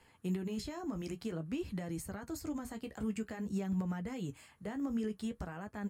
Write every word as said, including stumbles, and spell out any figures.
Indonesia memiliki lebih dari seratus rumah sakit rujukan yang memadai dan memiliki peralatan